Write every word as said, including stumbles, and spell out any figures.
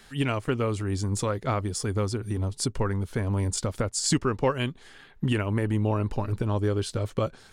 you know, for those reasons, like obviously those are, you know, supporting the family and stuff. That's super important, you know, maybe more important than all the other stuff. But